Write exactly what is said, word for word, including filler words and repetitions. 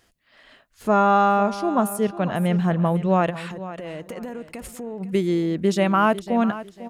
فشو مصيركن أمام هالموضوع؟ رح تقدروا تكفوا بجامعاتكن